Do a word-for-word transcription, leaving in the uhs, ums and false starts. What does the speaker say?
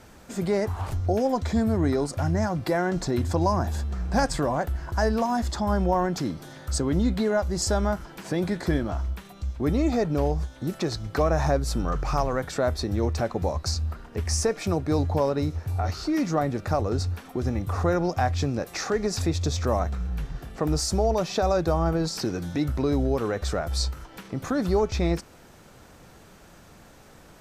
Forget, all Okuma reels are now guaranteed for life. That's right, a lifetime warranty. So when you gear up this summer, think Okuma. When you head north, you've just got to have some Rapala X-Straps in your tackle box. Exceptional build quality, a huge range of colours with an incredible action that triggers fish to strike. From the smaller shallow divers to the big blue water X-Straps. Improve your chance